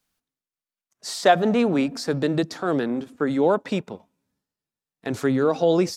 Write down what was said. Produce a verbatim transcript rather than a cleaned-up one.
seventy weeks have been determined for your people and for your holy